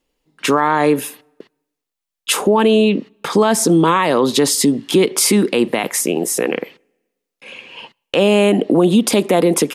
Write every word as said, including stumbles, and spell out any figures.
drive twenty plus miles just to get to a vaccine center. And when you take that into